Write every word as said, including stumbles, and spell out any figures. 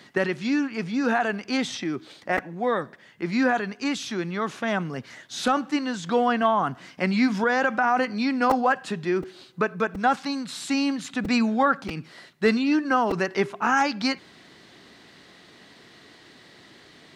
That if you, if you had an issue at work, if you had an issue in your family, something is going on and you've read about it and you know what to do, but, but nothing seems to be working, then you know that if I get